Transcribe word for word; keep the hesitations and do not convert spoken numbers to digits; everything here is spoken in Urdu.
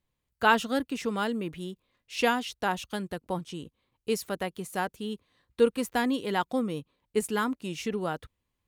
کاشغر کے شمال میں بھی شاش تاشقند تک پہنچی اس فتح کے ساتھ ہی ترکستانی علاقوں میں اسلام کی شروعات ہوئی۔